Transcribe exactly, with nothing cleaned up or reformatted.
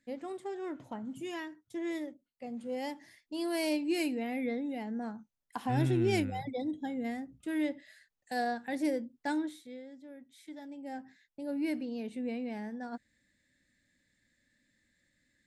节中秋就是团聚啊，就是感觉因为月圆人圆嘛，好像是月圆嗯，人团圆，就是呃，而且当时就是吃的那个那个月饼也是圆圆的。